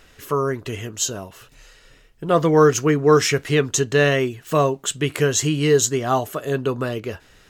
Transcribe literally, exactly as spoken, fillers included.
referring to himself. In other words, we worship him today, folks, because he is the Alpha and Omega.